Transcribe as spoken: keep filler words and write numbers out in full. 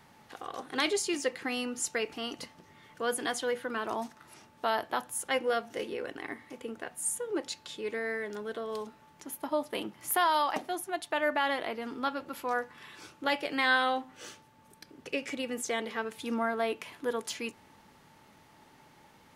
Oh, and I just used a cream spray paint. It wasn't necessarily for metal, but that's, I love the U in there. I think that's so much cuter, and the little, just the whole thing. So I feel so much better about it. I didn't love it before, like it now. It could even stand to have a few more like little treats.